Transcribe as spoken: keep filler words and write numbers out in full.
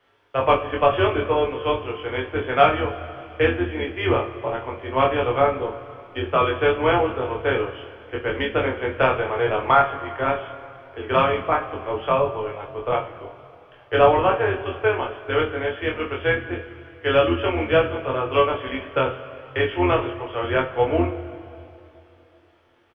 La participación de todos nosotros en este escenario es definitiva para continuar dialogando y establecer nuevos derroteros que permitan enfrentar de manera más eficaz el grave impacto causado por el narcotráfico. El abordaje de estos temas debe tener siempre presente que la lucha mundial contra las drogas ilícitas es una responsabilidad común